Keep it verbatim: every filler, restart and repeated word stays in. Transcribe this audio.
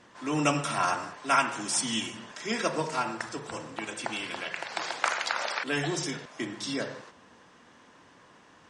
ลุงน้ำขานล้านผู้ซีคือกับพวกท่านทุกคนอยู่ในที่นี้นั่นแหละเลยรู้สึกเป็นเกียรติ